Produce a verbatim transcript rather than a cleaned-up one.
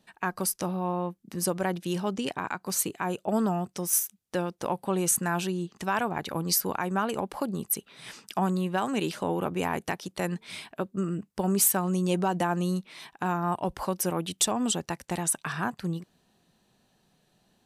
ako z toho zobrať výhody a ako si aj ono to To, to okolie snaží tvarovať. Oni sú aj malí obchodníci. Oni veľmi rýchlo urobia aj taký ten pomyselný, nebadaný obchod s rodičom, že tak teraz, aha, tu nikto